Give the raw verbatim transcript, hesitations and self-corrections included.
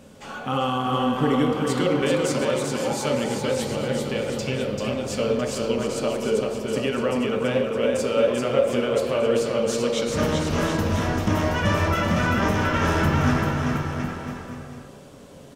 Um, pretty good. Pretty it's good and bad. There's so many good bets down to ten at the moment, so it makes it a little bit tough to, to get around in the bag. But uh, you know, hopefully that was part of the rest of the selection.